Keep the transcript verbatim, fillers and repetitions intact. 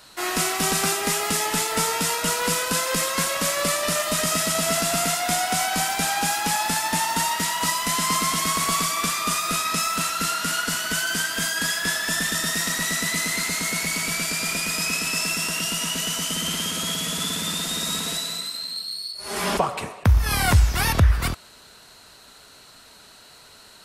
Fuck it.